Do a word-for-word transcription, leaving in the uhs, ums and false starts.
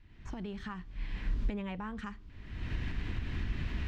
สวัสดีค่ะเป็นยังไงบ้างคะ